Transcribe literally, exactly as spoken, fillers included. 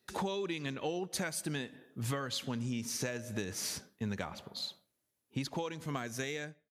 quoting an Old Testament verse when he says this in the Gospels. He's quoting from Isaiah